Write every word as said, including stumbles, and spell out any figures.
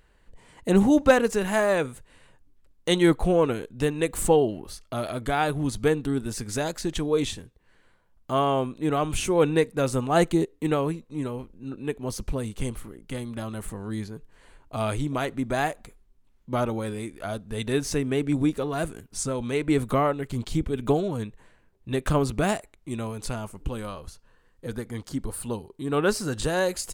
And who better to have in your corner than Nick Foles, a, a guy who's been through this exact situation. Um, you know, I'm sure Nick doesn't like it. You know, he, you know, Nick wants to play. He came for came down there for a reason. Uh, he might be back. By the way, they uh, they did say maybe week eleven. So maybe if Gardner can keep it going, Nick comes back. You know, in time for playoffs, if they can keep afloat. You know, this is a Jags